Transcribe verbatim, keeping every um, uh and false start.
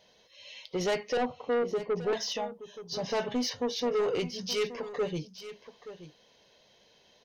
Les acteurs pro de cette version sont Fabrice Roussolo et D J Pourquerie.